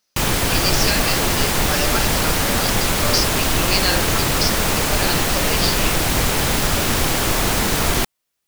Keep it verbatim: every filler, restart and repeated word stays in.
Inicialmente, además de los pronósticos, incluían algunos conceptos para corregir.